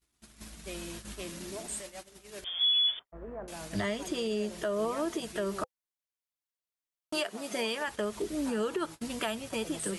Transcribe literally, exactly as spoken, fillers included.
thì que no se le ha vendido el... Đấy thì tớ thì tớ có nghiệm như thế và tớ cũng nhớ được những cái như thế thì tớ